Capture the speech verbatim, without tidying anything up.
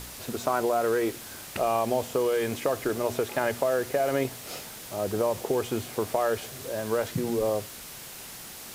Assigned Ladder eight. Uh, I'm also an instructor at Middlesex County Fire Academy. Uh, develop courses for fire and rescue uh,